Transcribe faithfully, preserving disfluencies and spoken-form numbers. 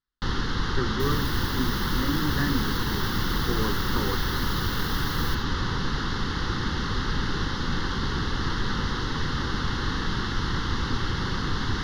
The word is many languages for thought.